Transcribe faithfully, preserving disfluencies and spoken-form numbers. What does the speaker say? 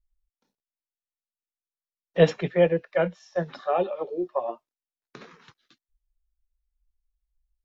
Es gefährdet ganz Zentraleuropa.